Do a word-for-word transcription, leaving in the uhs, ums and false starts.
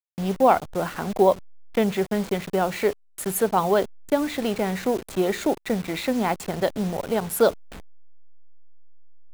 尼泊尔和韩国。政治分析人士表示，此次访问将是栗战书结束政治生涯前的一抹亮色。